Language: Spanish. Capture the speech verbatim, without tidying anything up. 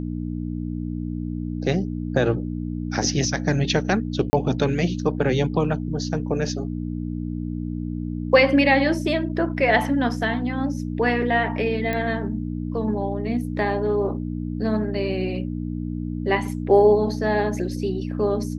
¿Qué? Pero así es acá en Michoacán, supongo que todo en México, pero allá en Puebla, ¿cómo están con eso? Pues mira, yo siento que hace unos años Puebla era como un estado donde las esposas, los hijos